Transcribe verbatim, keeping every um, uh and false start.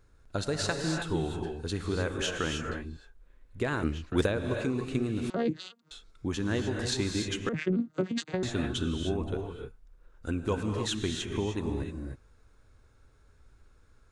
As they sat and talked as if without restraint, Gan, without looking the king in the face, was enabled to see the expression of his countenance in the water, and governed his speech accordingly.